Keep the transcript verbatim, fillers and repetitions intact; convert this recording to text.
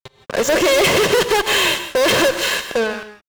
It's okay.